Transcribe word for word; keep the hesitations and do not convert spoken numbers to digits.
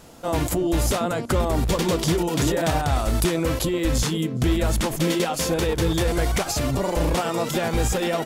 Full sana kam për më t'ludh, yeah. Ti nuk je gjibi as po fmi as që rebele me kashi brrr. Ranat leme se jau